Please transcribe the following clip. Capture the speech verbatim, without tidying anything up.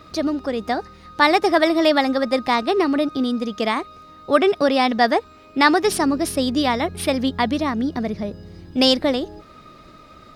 மாற்றமும் குறித்து பல தகவல்களை வழங்குவதற்காக நம்முடன் இணைந்திருக்கிறார் உடன் உரையாடுபவர் நமது சமூக செய்தியாளர் செல்வி அபிராமி அவர்கள். நேயர்களே,